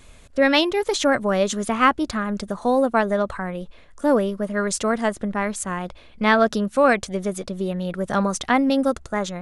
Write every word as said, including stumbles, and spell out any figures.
The remainder of the short voyage was a happy time to the whole of our little party, Chloe, with her restored husband by her side, now looking forward to the visit to Viamede with almost unmingled pleasure.